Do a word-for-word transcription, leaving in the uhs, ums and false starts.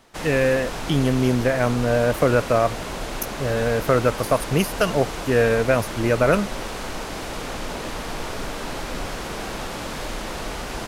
eh, ingen mindre än eh, före detta, eh, före detta statsministern och eh, vänsterledaren